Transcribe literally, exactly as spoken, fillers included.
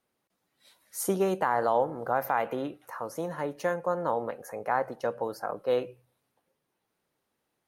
司機大佬唔該快啲，頭先喺將軍澳明誠街跌左部手機